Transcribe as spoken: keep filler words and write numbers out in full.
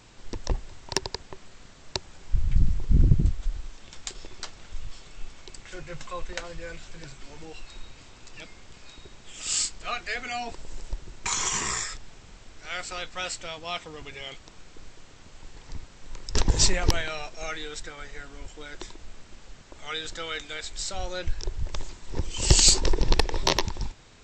So difficulty again in his global. Yep. Oh, damn it all. Actually, I pressed uh, locker room again. See how my uh, audio is doing here real quick. Audio is doing nice and solid.